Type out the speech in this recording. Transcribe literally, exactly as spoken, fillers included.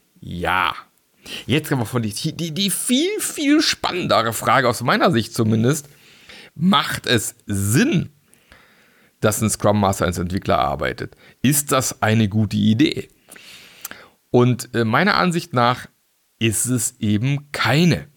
Ja. Jetzt aber von die, die, die viel, viel spannendere Frage, aus meiner Sicht zumindest. Macht es Sinn, dass ein Scrum Master als Entwickler arbeitet? Ist das eine gute Idee? Und meiner Ansicht nach ist es eben keine.